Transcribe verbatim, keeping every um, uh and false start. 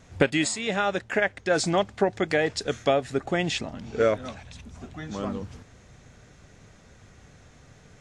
But do you see how the crack does not propagate above the quench line? Yeah. The quench line.